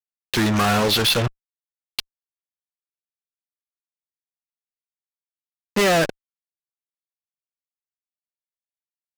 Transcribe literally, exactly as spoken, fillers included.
three miles or so. Yeah.